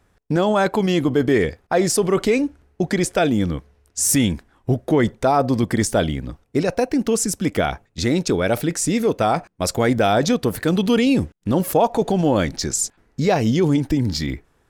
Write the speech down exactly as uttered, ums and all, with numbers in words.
Não é comigo, bebê. Aí sobrou quem? O Cristalino. Sim, o coitado do Cristalino. Ele até tentou se explicar. Gente, eu era flexível, tá? Mas com a idade eu tô ficando durinho. Não foco como antes. E aí eu entendi.